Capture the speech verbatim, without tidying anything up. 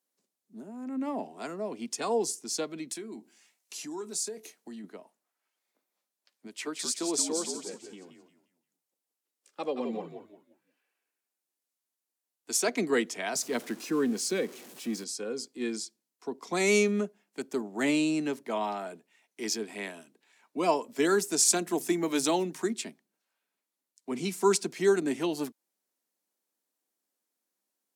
I don't know. I don't know. He tells the seventy-two, cure the sick where you go. And the church, church is still, is still a source, source of healing. How about How one about more? more? The second great task after curing the sick, Jesus says, is proclaim that the reign of God is at hand. Well, there's the central theme of his own preaching. When he first appeared in the hills of